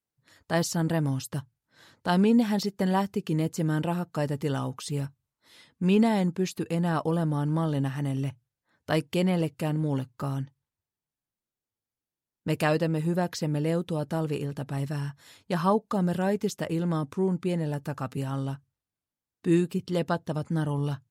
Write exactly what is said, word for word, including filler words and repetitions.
Tai Sanremosta. Tai minne hän sitten lähtikin etsimään rahakkaita tilauksia. Minä en pysty enää olemaan mallina hänelle, tai kenellekään muullekaan. Me käytämme hyväksemme leutoa talvi-iltapäivää ja haukkaamme raitista ilmaa Pruun pienellä takapihalla. Pyykit lepattavat narulla,